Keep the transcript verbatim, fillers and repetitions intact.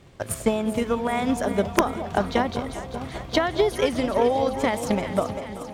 Sin through the lens of the Book of Judges. Judges is an Old Testament book.